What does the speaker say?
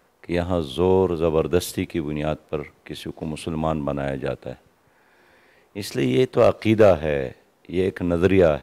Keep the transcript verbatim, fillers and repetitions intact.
कि यहाँ ज़ोर ज़बरदस्ती की बुनियाद पर किसी को मुसलमान बनाया जाता है। इसलिए ये तो अक़ीदा है, ये एक नज़रिया है।